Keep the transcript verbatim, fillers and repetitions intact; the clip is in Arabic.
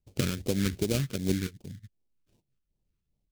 تمام، كمل كده، كمل لي.